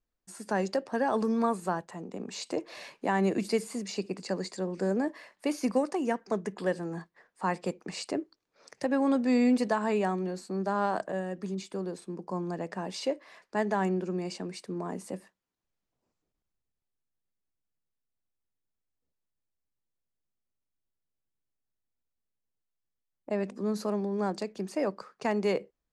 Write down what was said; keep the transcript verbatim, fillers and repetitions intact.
stajda para alınmaz zaten demişti. Yani ücretsiz bir şekilde çalıştırıldığını ve sigorta yapmadıklarını fark etmiştim. Tabii bunu büyüyünce daha iyi anlıyorsun, daha e, bilinçli oluyorsun bu konulara karşı. Ben de aynı durumu yaşamıştım maalesef. Evet, bunun sorumluluğunu alacak kimse yok. Kendi